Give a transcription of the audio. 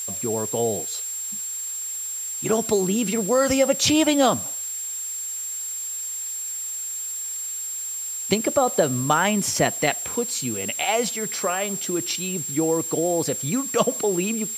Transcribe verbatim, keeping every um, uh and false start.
of your goals. You don't believe you're worthy of achieving them. Think about the mindset that puts you in as you're trying to achieve your goals. If you don't believe you